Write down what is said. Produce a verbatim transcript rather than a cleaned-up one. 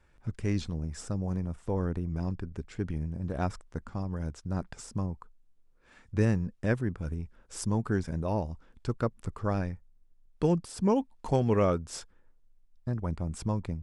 Occasionally someone in authority mounted the tribune and asked the comrades not to smoke. Then everybody, smokers and all, took up the cry, "Don't smoke, comrades," and went on smoking.